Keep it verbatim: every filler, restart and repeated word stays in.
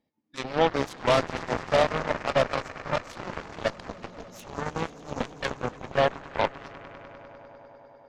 Le nuove squadre portarono alla trasformazione della competizione in un European Cup.